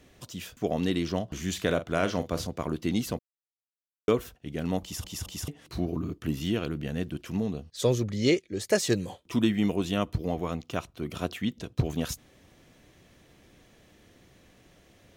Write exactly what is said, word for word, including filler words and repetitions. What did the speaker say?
pour emmener les gens jusqu'à la plage en passant par le tennis, en golf également qui serait, qui serait, qui serait pour le plaisir et le bien-être de tout le monde. Sans oublier le stationnement. Tous les Wimerosiens pourront avoir une carte gratuite pour venir